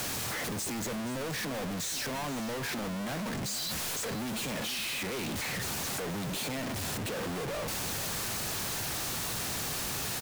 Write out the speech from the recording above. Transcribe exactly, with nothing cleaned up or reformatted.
It's these emotional, these strong emotional memories that we can't shake, that we can't get rid of.